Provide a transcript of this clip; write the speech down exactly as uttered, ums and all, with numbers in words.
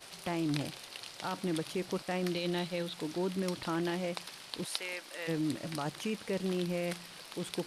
Time ہے. آپ نے بچے کو ٹائم دینا ہے، اس کو گود میں اٹھانا ہے، اس سے بات چیت کرنی ہے، اس کو